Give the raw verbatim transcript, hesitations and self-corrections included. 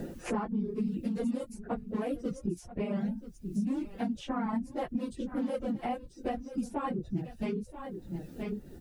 Suddenly, in the midst of greatest despair, youth and chance led me to commit an act that decided my fate.